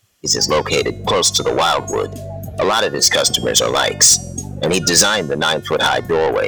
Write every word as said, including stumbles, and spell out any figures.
is located close to the Wildwood. A lot of his customers are likes, and he designed the nine-foot-high doorway